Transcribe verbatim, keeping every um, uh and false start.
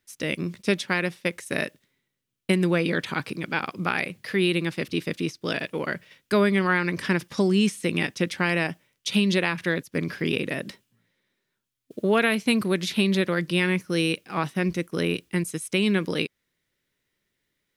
to try to fix it in the way you're talking about by creating a fifty-fifty split or going around and kind of policing it to try to change it after it's been created. What I think would change it organically, authentically, and sustainably